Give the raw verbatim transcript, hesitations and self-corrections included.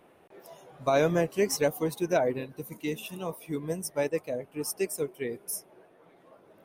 Biometrics refers to the identification of humans by their characteristics or traits.